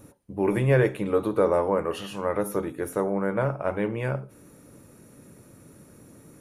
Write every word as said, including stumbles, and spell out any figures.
Burdinarekin lotuta dagoen osasun arazorik ezagunena anemia da.